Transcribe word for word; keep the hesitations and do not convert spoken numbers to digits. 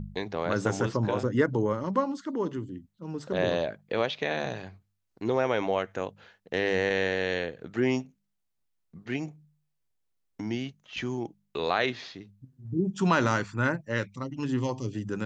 Então, Mas essa essa é famosa música, e é boa. É uma boa música boa de ouvir. É uma música boa. é, eu acho que é. Não é My Immortal. É. Bring, Bring Me to Life. Bring to My Life, né? É, traga-me de volta à vida, né?